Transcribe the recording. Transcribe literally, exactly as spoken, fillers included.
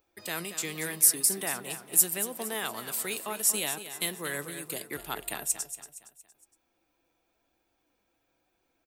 Downey Junior and Susan Downey is available now on the free Odyssey app and wherever you get your podcasts.